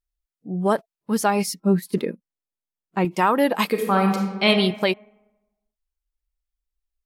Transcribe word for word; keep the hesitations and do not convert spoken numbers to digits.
What was I supposed to do? I doubted I could find any place